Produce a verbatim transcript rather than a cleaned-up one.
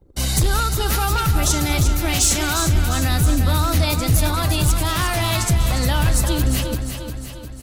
Took me from oppression, education, when I was in bondage and saw this courage, the Lord stood me.